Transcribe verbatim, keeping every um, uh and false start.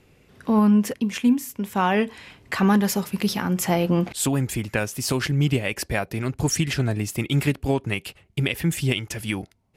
Und im schlimmsten Fall kann man das auch wirklich anzeigen. So empfiehlt das die Social-Media-Expertin und Profiljournalistin Ingrid Brodnik im F M vier Interview.